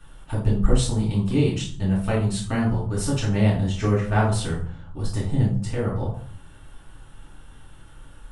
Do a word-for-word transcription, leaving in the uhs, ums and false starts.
have been personally engaged in a fighting scramble with such a man as George Vavasor was to him terrible.